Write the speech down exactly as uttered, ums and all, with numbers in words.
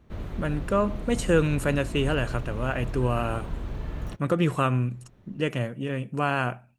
มันก็ไม่เชิงแฟนตาซีเท่าไหร่ครับแต่ว่าไอตัวมันก็มีความเรียกไงเรียกว่า